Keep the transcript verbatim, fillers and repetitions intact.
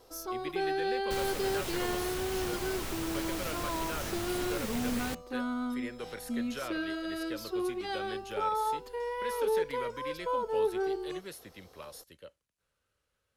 E birilli dell'epoca poiché però il macchinario fuga rapidamente, finendo per scheggiarli e rischiando così di danneggiarsi, presto si arriva a birilli compositi e rivestiti in plastica.